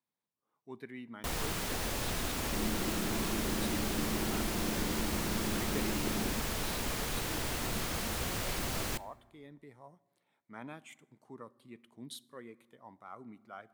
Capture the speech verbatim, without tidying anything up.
Oder wie meinst du? Art GmbH managt und kuratiert Kunstprojekte am Bau mit Leib